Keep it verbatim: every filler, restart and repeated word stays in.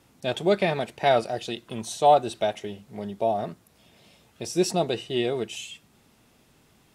Now to work out how much power is actually inside this battery when you buy them, it's this number here, which